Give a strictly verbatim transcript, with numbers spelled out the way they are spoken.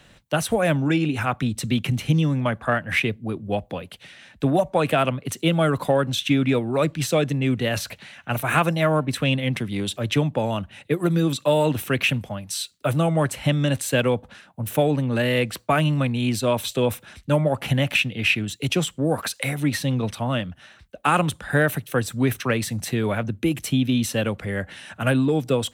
That's why I'm really happy to be continuing my partnership with Wattbike. The Wattbike, Adam, it's in my recording studio right beside the new desk, and if I have an hour between interviews, I jump on. It removes all the friction points. I've no more ten minutes set up, unfolding legs, banging my knees off stuff, no more connection issues. It just works every single time. The Atom's perfect for Zwift racing too. I have the big T V set up here, and I love those